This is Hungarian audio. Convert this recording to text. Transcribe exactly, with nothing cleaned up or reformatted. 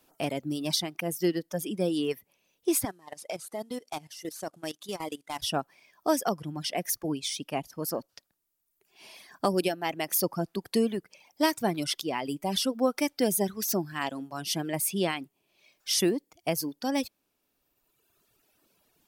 Eredményesen kezdődött az idei év, hiszen már az esztendő első szakmai kiállítása, az Agromas Expo is sikert hozott. Ahogyan már megszokhattuk tőlük, látványos kiállításokból kétezer-huszonháromban sem lesz hiány, sőt, ezúttal egy